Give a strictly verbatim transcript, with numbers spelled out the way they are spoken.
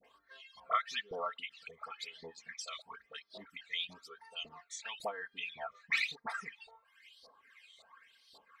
I actually really like it in cartoons and stuff with like goofy things with um, Snowfire being um,